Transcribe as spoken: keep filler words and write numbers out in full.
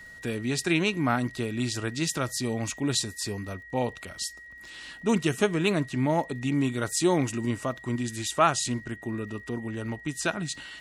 via streaming, ma anche le registrazioni con le sezioni dal podcast. Dunque, fevelin anche mo di immigrazione, lo vi fatto quindi disfa sempre con il dottor Guglielmo Pizzalis,